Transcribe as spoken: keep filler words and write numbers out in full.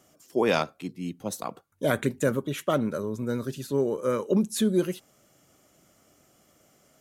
vorher geht die Post ab. Ja, klingt ja wirklich spannend. Also sind dann richtig so äh, Umzüge, richtig